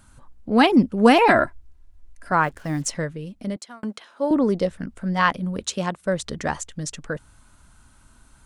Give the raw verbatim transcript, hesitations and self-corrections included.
"When? Where?" cried Clarence Hervey, in a tone totally different from that in which he had first addressed Mister Percy.